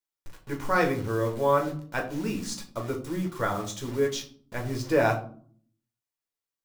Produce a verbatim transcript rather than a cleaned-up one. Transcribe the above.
depriving her of one, at least, of the three crowns to which, at his death,